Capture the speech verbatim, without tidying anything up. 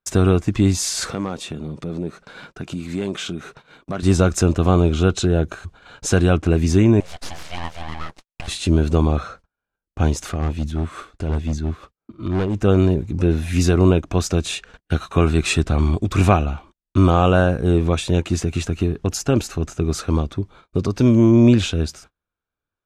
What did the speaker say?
stereotypie i schemacie, no, pewnych takich większych, bardziej zaakcentowanych rzeczy, jak serial telewizyjny. Gościmy w domach państwa, widzów, telewidzów. No i ten jakby wizerunek, postać jakkolwiek się tam utrwala. No ale właśnie jak jest jakieś takie odstępstwo od tego schematu, no to tym milsze jest